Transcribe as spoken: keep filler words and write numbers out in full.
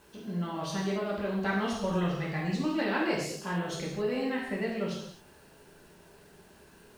Nos han llegado a preguntarnos por los mecanismos legales a los que pueden acceder los